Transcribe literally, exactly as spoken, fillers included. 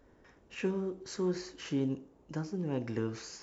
so so she doesn't wear gloves